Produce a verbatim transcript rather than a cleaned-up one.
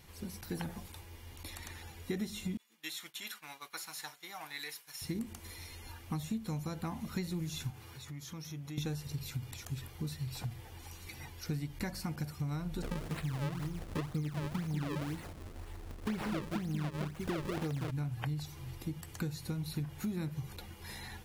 Ça, c'est très important. Il y a des, su des sous-titres, mais on ne va pas s'en servir, on les laisse passer. Ensuite, on va dans résolution. Résolution, j'ai déjà sélectionné. Je choisis pour sélectionner. Je choisis quatre cent quatre-vingts, deux cent quatre-vingts. Custom, c'est le plus important.